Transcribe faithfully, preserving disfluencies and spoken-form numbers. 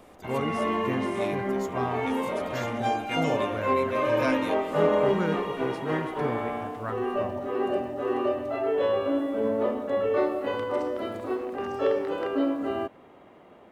Voice niente, sono comunicatori in Italia. The word of this new story had rung from.